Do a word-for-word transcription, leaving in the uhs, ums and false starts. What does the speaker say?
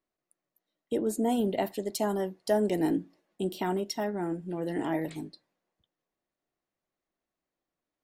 It was named after the town of Dungannon in County Tyrone, Northern Ireland.